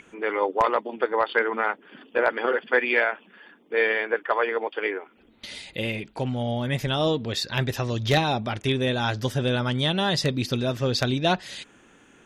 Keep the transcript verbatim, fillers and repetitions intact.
de lo cual apunta que va a ser una de las mejores ferias de, del caballo que hemos tenido. Eh, como he mencionado, pues ha empezado ya a partir de las doce de la mañana ese pistoletazo de salida.